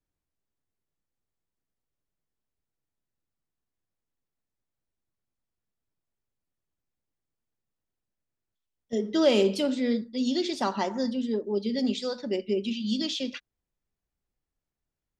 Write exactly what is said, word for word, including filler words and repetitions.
呃，对，就是一个是小孩子，就是我觉得你说的特别对，就是一个是他。